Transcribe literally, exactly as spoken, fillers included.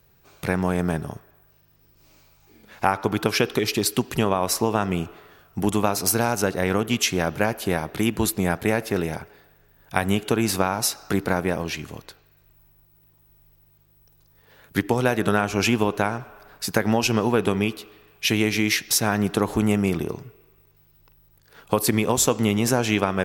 pre moje meno. A ako by to všetko ešte stupňoval slovami: budú vás zrádzať aj rodičia, bratia, príbuzní a priatelia a niektorí z vás pripravia o život. Pri pohľade do nášho života si tak môžeme uvedomiť, že Ježiš sa ani trochu nemýlil. Hoci my osobne nezažívame